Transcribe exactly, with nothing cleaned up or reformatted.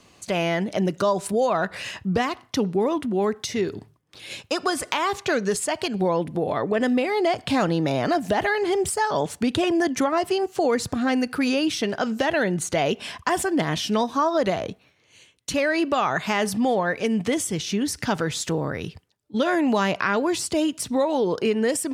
and the Gulf War back to World War Two. It was after the Second World War when a Marinette County man, a veteran himself, became the driving force behind the creation of Veterans Day as a national holiday. Terry Barr has more in this issue's cover story. Learn why our state's role in this